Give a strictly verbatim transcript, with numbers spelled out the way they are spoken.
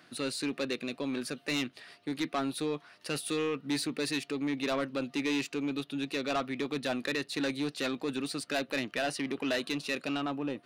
सौ अस्सी रुपये देखने को मिल सकते हैं, क्योंकि पाँच सौ छह सौ बीस रुपये से स्टॉक में गिरावट बनती गई स्टॉक में। दोस्तों जो कि अगर आप वीडियो को जानकारी अच्छी लगी हो चैनल को जरूर सब्सक्राइब करें, प्यारा से वीडियो को लाइक एंड शेयर करना ना भूलें।